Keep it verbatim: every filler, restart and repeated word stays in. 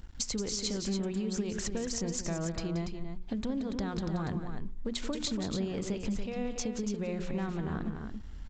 to which children were usually exposed in scarlatina have dwindled down to one, which fortunately is a comparatively rare phenomenon.